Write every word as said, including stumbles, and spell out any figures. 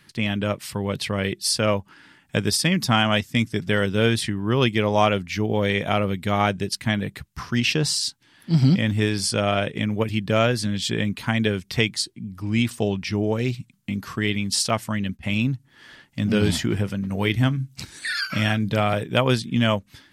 stand up for what's right. So at the same time, I think that there are those who really get a lot of joy out of a God that's kind of capricious mm-hmm. in his uh, in what he does, and, and kind of takes gleeful joy in creating suffering and pain in those mm. who have annoyed him. And uh, that was, you know,